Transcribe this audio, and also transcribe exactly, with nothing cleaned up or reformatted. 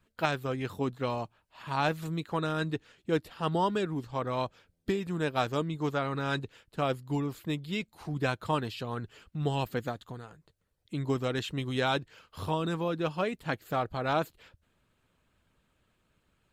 غذای خود را هضم می‌کنند یا تمام روزها را بدون غذا می‌گذرانند تا از گرسنگی کودکانشان محافظت کنند. این گزارش می‌گوید خانواده‌های تک سرپرست